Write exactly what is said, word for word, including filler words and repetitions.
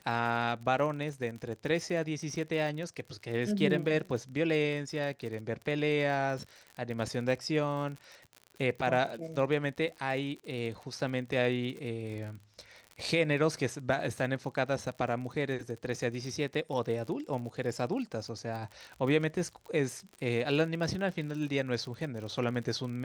a varones de entre trece a diecisiete años que pues que uh-huh. quieren ver pues violencia, quieren ver peleas, animación de acción, eh, para okay. obviamente hay eh, justamente hay eh, géneros que están enfocadas para mujeres de trece a diecisiete o de adult o mujeres adultas, o sea, obviamente es, es eh, la animación al final del día no es un género, solamente es un